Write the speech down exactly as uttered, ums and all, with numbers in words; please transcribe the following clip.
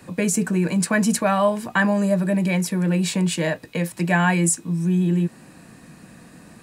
Basically, in twenty twelve, I'm only ever going to get into a relationship if the guy is really